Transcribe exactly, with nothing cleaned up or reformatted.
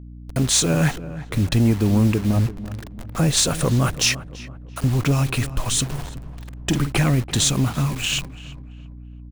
"And, sir," continued the wounded man, "I suffer much, and would like, if possible, to be carried to some house."